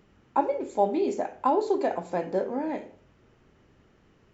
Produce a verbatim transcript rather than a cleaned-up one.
I mean for me is that I also get offended right